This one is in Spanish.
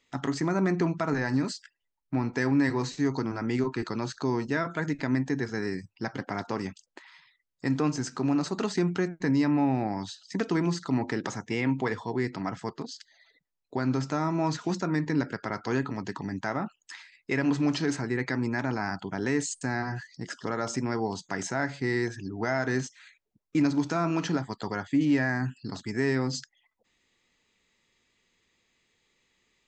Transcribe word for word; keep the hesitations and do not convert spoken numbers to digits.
Aproximadamente un par de años monté un negocio con un amigo que conozco ya prácticamente desde la preparatoria. Entonces, como nosotros siempre teníamos, siempre tuvimos como que el pasatiempo, el hobby de tomar fotos, cuando estábamos justamente en la preparatoria, como te comentaba, éramos mucho de salir a caminar a la naturaleza, explorar así nuevos paisajes, lugares, y nos gustaba mucho la fotografía, los videos.